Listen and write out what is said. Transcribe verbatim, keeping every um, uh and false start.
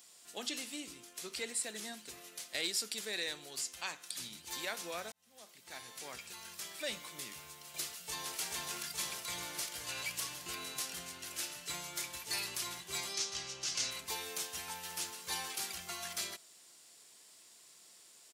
Onde ele vive? Do que ele se alimenta? É isso que veremos aqui e agora no Aplicar Repórter. Vem comigo!